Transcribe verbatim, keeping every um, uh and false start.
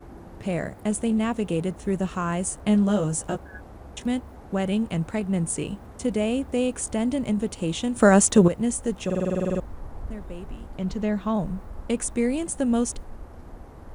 pair as they navigated through the highs and lows of engagement, wedding, and pregnancy. Today, they extend an invitation for us to witness the joy of their baby into their home. Experience the most